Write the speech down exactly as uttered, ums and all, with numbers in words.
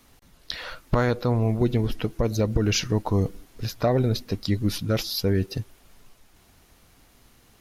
Поэтому мы будем выступать за более широкую представленность таких государств в Совете.